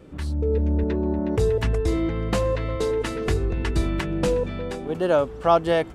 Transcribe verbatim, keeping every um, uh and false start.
We did a project